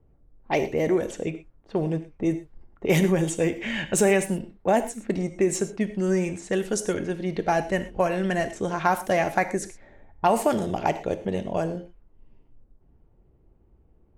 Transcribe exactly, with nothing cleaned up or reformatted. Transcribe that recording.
ej, det er du altså ikke, Tone, det, det er du altså ikke. Og så er jeg sådan, what? Fordi det er så dybt nede i ens selvforståelse, fordi det er bare den rolle, man altid har haft, og jeg har faktisk affundet mig ret godt med den rolle.